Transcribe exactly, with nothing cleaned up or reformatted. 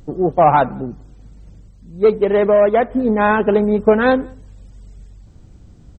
او خواهد بود. یک روایتی نقل می‌کنند